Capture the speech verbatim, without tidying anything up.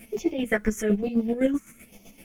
In today's episode, we really